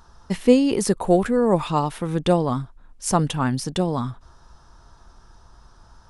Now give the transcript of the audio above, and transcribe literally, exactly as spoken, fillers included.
A fee is a quarter or half of a dollar, sometimes a dollar.